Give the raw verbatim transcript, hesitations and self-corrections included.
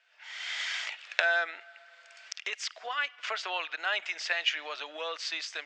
Um, it's quite, first of all, the nineteenth century was a world system